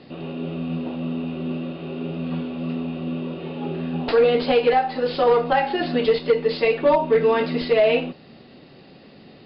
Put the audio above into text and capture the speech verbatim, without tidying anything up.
We're going to take it up to the solar plexus. We just did the sacral. We're going to say